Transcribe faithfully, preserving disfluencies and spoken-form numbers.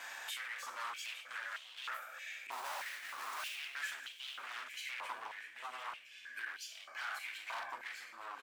There's pastors and optimism,